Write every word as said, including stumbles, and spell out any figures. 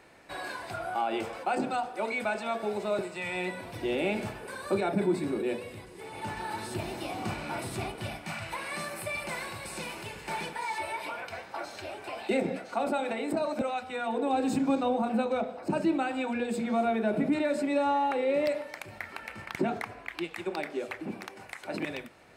아, 예. 마지막, 여기 마지막 보고선 이제, 예. 여기 앞에 보시죠, 예. 예, 감사합니다. 인사하고 들어갈게요. 오늘 와주신 분 너무 감사하고요. 사진 많이 올려주시기 바랍니다. 피피엘이었습니다. 예. 자, 예, 이동할게요. 가시면 됩니다.